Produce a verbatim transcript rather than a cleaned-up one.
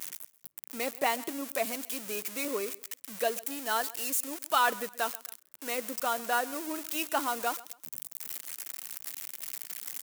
ਮੈਂ ਪੈਂਟ ਨੂੰ ਪਹਿਨ ਕੇ ਦੇਖਦੇ ਹੋਏ ਗ਼ਲਤੀ ਨਾਲ ਇਸ ਨੂੰ ਪਾੜ ਦਿੱਤਾ। ਮੈਂ ਦੁਕਾਨਦਾਰ ਨੂੰ ਹੁਣ ਕੀ ਕਹਾਂਗਾ?